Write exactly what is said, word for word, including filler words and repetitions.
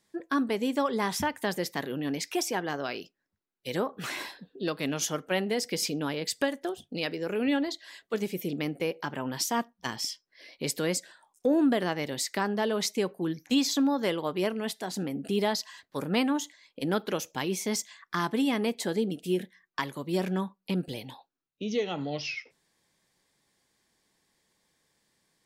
Han pedido las actas de estas reuniones. ¿Qué se ha hablado ahí? Pero lo que nos sorprende es que si no hay expertos ni ha habido reuniones, pues difícilmente habrá unas actas. Esto es un verdadero escándalo, este ocultismo del gobierno, estas mentiras, por menos en otros países habrían hecho dimitir al gobierno en pleno. Y llegamos